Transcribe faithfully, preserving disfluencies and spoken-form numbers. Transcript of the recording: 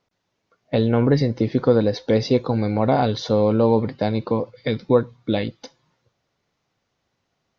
El nombre científico de la especie conmemora al zoólogo británico Edward Blyth.